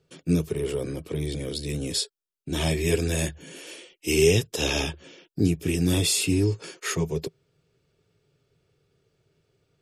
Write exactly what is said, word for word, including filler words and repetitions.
— напряженно произнес Денис. «Наверное, и это не приносил», — шепотом